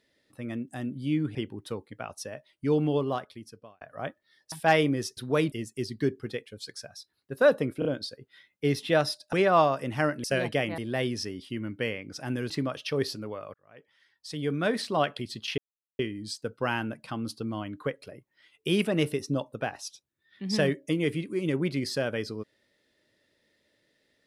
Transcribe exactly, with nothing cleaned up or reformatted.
thing and, and you people talking about it, you're more likely to buy it, right? Fame is weight is, is a good predictor of success. The third thing, fluency, is just we are inherently, so yeah, again, yeah. lazy human beings, and there is too much choice in the world, right? So you're most likely to choose the brand that comes to mind quickly, even if it's not the best. Mm-hmm. So, you know, if you, you know, we do surveys all the